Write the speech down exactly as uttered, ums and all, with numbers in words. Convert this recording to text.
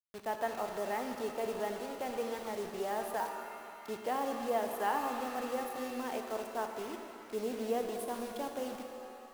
peningkatan orderan jika dibandingkan dengan hari biasa. Jika hari biasa hanya merias lima ekor sapi, kini dia bisa mencapai